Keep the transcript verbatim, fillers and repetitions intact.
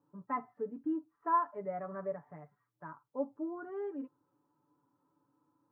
un pezzo di pizza ed era una vera festa. Oppure mi